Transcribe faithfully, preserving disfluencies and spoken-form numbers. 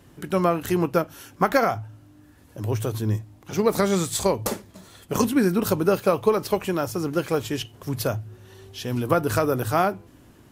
פתאום מעריכים אותם. מה קרה? הם ראו שאתה רציני. חשוב בהתחלה שזה צחוק. וחוץ מזה, ידעו לך בדרך כלל, כל הצחוק שנעשה זה בדרך כלל שיש קבוצה. שהם לבד אחד על אחד,